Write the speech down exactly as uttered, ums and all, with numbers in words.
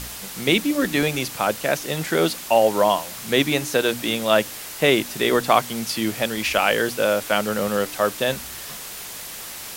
maybe we're doing these podcast intros all wrong. Maybe instead of being like, hey, today we're talking to Henry Shires, the founder and owner of Tarp Tent,